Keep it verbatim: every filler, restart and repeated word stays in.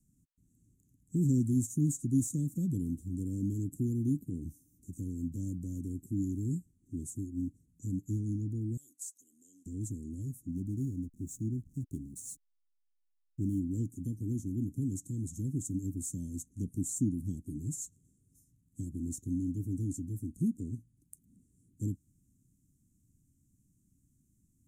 He held these truths to be self-evident, that all men are created equal, that they are endowed by their Creator with certain unalienable rights, that among those are life, liberty, and the pursuit of happiness. When he wrote the Declaration of Independence, Thomas Jefferson emphasized the pursuit of happiness. Happiness can mean different things to different people, but it